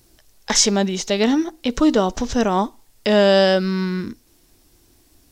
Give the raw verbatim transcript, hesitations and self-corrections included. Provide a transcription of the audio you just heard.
assieme ad Instagram, e poi dopo però ehm,